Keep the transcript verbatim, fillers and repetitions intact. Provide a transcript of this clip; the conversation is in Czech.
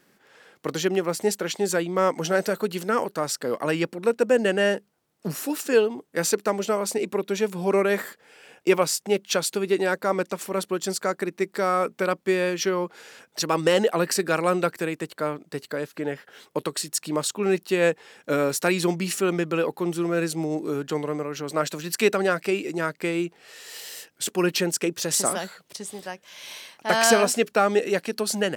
Protože mě vlastně strašně zajímá, možná je to jako divná otázka, jo, ale je podle tebe Nene U F O film? Já se ptám možná vlastně i proto, že v hororech je vlastně často vidět nějaká metafora, společenská kritika, terapie, že jo, třeba Man Alexe Garlanda, který teďka, teďka je v kinech, o toxické maskulinitě, starý zombie filmy byly o konzumerismu, John Romero, že jo, znáš to, vždycky je tam nějaký nějaký společenský přesah. Přesah, přesně tak. Tak uh, se vlastně ptám, jak je to s Nene?